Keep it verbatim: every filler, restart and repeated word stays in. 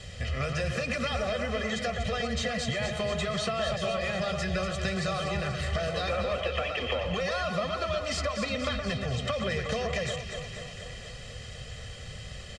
Well, think of that, though. Everybody just had playing chess yeah. before Josiah started yeah. planting those things on, you know. Uh, We've got much to thank him for. We have. I wonder when they stopped being Mac nipples. Probably a court case.